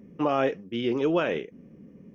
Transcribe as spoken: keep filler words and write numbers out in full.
my being away.